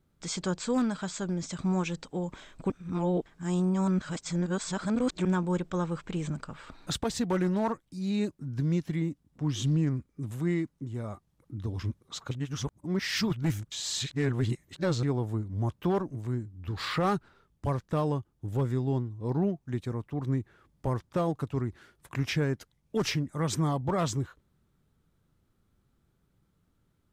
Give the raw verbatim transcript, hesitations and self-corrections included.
ситуационных особенностях, может о наборе половых признаков. Спасибо, Ленор. И Дмитрий Кузьмин, вы, я должен сказать, что мы чудные, вы мотор, вы душа портала Вавилон точка ру, литературный портал, который включает очень разнообразных